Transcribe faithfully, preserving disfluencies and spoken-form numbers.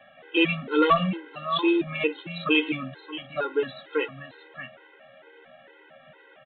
Living alone, she made solitude her best friend.